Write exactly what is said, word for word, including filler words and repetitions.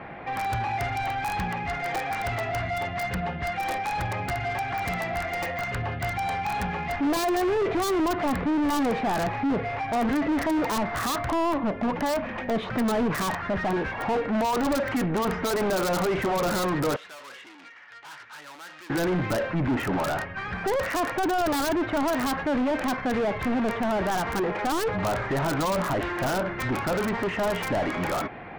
مایه جان ما تحصیل نه شرفی. امروز میخواییم از حق و حقوق اجتماعی حرف بزنیم. خب معلوم است که دوست داریم نظرهای شما را هم داشته باشیم. از پیامک بزنیم به ایدو شماره هفتاد و نود و چهار هفتاد و یک هفتاد و یک چهل و چهار در افغانستان و سه هزار و هشتصد دویست و بیست و شش در ایران.